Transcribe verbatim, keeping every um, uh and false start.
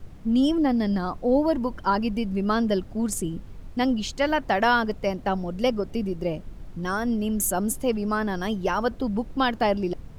ನೀವ್ ನನ್ನನ್ನ over book ಆಗಿದ್ದಿದ್ ವಿಮಾನ್ದಲ್ ಕೂರ್ಸಿ ನಂಗ್ ಇಷ್ಟೆಲ್ಲ ತಡ ಆಗತ್ತೆ ಅಂತ ಮೊದ್ಲೇ ಗೊತ್ತಿದ್ದಿದ್ರೆ ನಾನ್ ನಿಮ್ ಸಂಸ್ಥೆ ವಿಮಾನನ ಯಾವತ್ತೂ ಬುಕ್ ಮಾಡ್ತಾ ಇರ್ಲಿಲ್ಲ.